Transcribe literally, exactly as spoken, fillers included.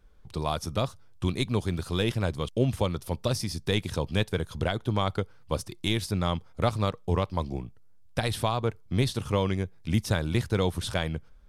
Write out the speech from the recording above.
Op de laatste dag, toen ik nog in de gelegenheid was om van het fantastische tekengeldnetwerk gebruik te maken, was de eerste naam Ragnar Oratmangun. Thijs Faber, mister Groningen, liet zijn licht erover schijnen